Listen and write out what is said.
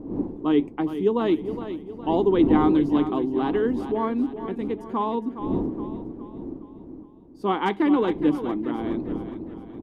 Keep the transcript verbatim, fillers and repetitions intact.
Like, I feel like all the way down there's like a letters one, I think it's called. So I, I kind of like this one, Brian.